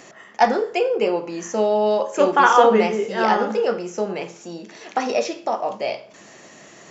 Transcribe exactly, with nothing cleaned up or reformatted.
I don't think they will be so it will be so messy I don't think it will be so messy but he actually thought of that